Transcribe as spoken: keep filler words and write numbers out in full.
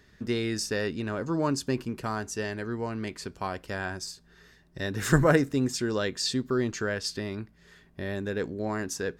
days that, you know, everyone's making content, everyone makes a podcast, and everybody thinks they're like super interesting and that it warrants it.